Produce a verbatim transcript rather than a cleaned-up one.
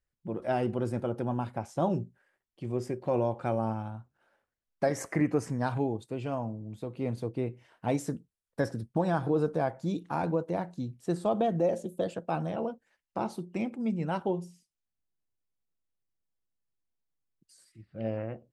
Por- Aí, por exemplo, ela tem uma marcação que você coloca lá, tá escrito assim, arroz, feijão, não sei o quê, não sei o quê. Aí você tá escrito, põe arroz até aqui, água até aqui. Você só obedece, fecha a panela, passa o tempo, menina, arroz. É,